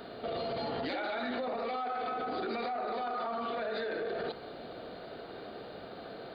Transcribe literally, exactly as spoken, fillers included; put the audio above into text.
या